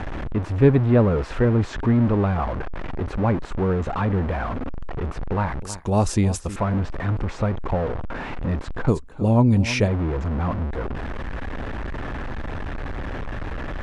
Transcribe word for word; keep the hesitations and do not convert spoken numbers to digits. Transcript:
Its vivid yellows fairly screamed aloud. Its whites were as eiderdown. Its blacks glossy as the finest anthracite coal, and its coat long and shaggy as a mountain goat.